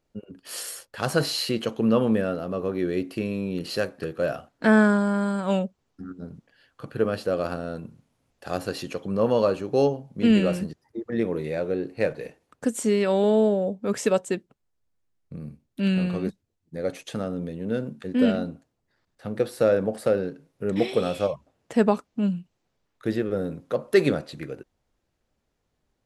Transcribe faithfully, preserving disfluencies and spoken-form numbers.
음, 다섯 시 조금 넘으면 아마 거기 웨이팅이 시작될 거야. 아, 어, 음, 커피를 마시다가 한 다섯 시 조금 넘어가지고 미리 가서 음, 이제 테이블링으로 예약을 해야 돼. 그치, 오, 역시 맛집. 음, 그럼 음, 거기서 내가 추천하는 메뉴는 음, 일단 삼겹살, 목살을 먹고 나서 대박. 음, 그 집은 껍데기 맛집이거든.